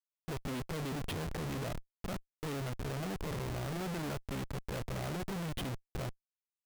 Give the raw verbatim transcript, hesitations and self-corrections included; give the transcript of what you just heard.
L'attività di ricerca didattica è un naturale corollario dell'attività teatrale e della civiltà.